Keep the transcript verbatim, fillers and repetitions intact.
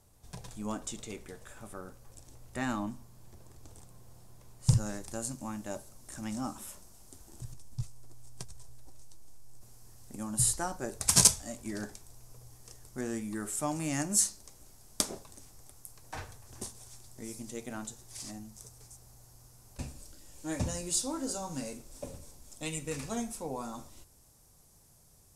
you want to tape your cover down so that it doesn't wind up coming off. You want to stop it at your where your foamy ends, or you can take it onto and. Alright, now your sword is all made, and you've been playing for a while.